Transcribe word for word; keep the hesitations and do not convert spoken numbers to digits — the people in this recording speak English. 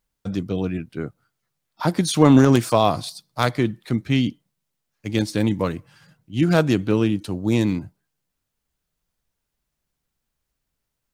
the ability to do. I could swim really fast. I could compete against anybody. You had the ability to win